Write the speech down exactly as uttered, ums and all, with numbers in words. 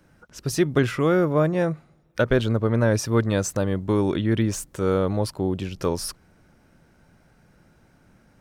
Спасибо большое, Ваня. Опять же, напоминаю, сегодня с нами был юрист Moscow Digital School.